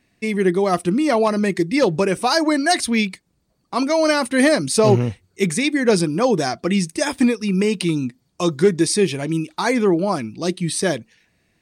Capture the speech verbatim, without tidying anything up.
behavior to go after me. I want to make a deal. But if I win next week, I'm going after him. So mm-hmm. Xavier doesn't know that, but he's definitely making a good decision. I mean, either one, like you said,